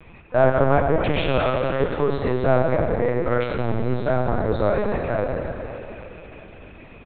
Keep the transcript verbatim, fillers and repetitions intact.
در حد کشورهای توسعه در قطعه ارسانی سرمایه‌گذاری نکرده.